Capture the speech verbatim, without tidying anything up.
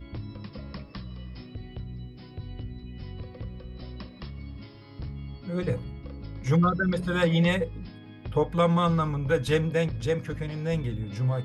Öyle. Cuma'da mesela yine toplanma anlamında cemden cem kökeninden geliyor. Cuma